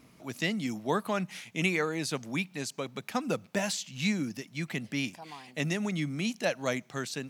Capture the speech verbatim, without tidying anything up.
within you. Work on any areas of weakness, but become the best you that you can be. Come on. And then when you meet that right person,